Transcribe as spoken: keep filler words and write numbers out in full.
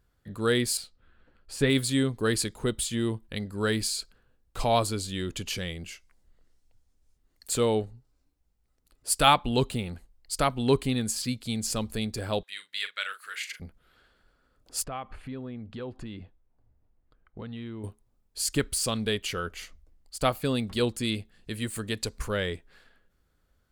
Grace saves you, grace equips you, and grace causes you to change. So stop looking. Stop looking and seeking something to help you be a better Christian. Stop feeling guilty when you skip Sunday church. Stop feeling guilty if you forget to pray.